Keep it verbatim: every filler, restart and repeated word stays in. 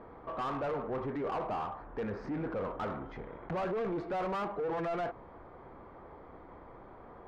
કામદારો પોઝિટિવ આવતા તેને સીલ કરવામાં આવ્યું છે. વિસ્તારમાં કોરોનાના